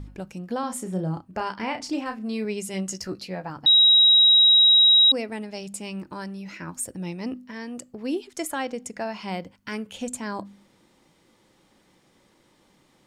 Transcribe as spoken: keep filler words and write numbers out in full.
blocking glasses a lot, but I actually have new reason to talk to you about that. We're renovating our new house at the moment, and we have decided to go ahead and kit out